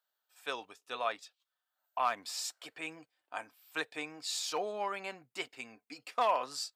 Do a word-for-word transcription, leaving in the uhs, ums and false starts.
filled with delight. I'm skipping and flipping, soaring and dipping because